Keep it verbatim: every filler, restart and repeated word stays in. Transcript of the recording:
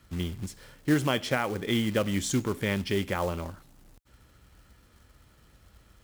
means. Here's my chat with A E W superfan Jake Allenor.